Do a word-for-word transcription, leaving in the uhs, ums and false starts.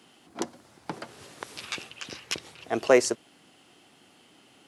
and place it